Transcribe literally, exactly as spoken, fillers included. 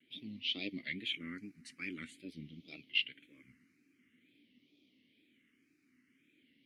Scheiben eingeschlagen und zwei Laster sind in Brand gesteckt worden.